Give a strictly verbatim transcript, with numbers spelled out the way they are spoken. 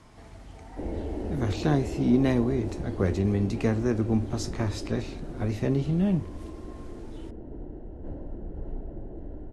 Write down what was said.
Efallai aeth hi i newid ac wedyn mynd i gerdded o gwmpas y castell ar ei phen ei hunain.